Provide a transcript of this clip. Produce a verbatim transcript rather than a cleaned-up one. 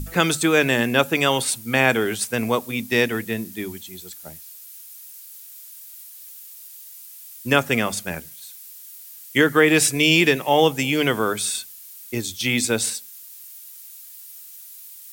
comes to an end, nothing else matters than what we did or didn't do with Jesus Christ. Nothing else matters. Your greatest need in all of the universe is Jesus